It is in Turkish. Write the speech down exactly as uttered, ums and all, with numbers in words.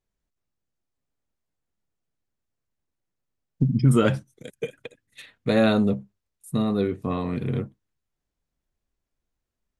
Güzel. Beğendim. Sana da bir puan veriyorum.